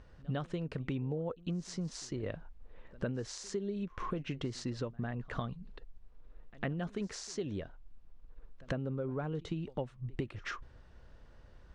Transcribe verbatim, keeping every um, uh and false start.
Nothing can be more insincere than the silly prejudices of mankind, and nothing sillier than the morality of bigotry.